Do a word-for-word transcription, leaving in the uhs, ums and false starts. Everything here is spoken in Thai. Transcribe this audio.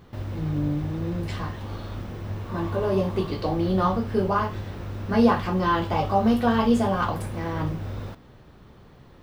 อืมค่ะมันก็เลยยังติดอยู่ตรงนี้เนาะก็คือว่าไม่อยากทำงานแต่ก็ไม่กล้าที่จะลาออกจากงาน